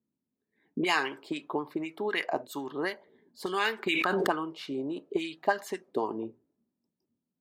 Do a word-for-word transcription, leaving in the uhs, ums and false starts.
Bianchi con finiture azzurre sono anche i pantaloncini e i calzettoni.